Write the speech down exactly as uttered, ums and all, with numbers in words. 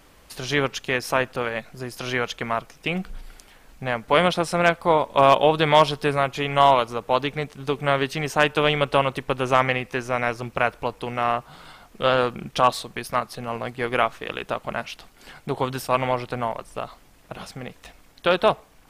istraživačke sajtove za istraživački marketing. Nemam pojma šta sam rekao, ovde možete znači novac da podignete, dok na većini sajtova imate ono tipa da zamenite za ne znam pretplatu na časopis Nacionalna geografija ili tako nešto. Dok ovde stvarno možete novac da razmenite. To je to.